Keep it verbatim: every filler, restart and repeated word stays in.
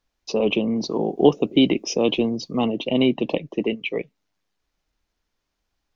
Surgeons or orthopedic surgeons manage any detected injury.